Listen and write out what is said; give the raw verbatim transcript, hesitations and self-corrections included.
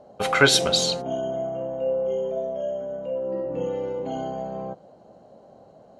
of Christmas.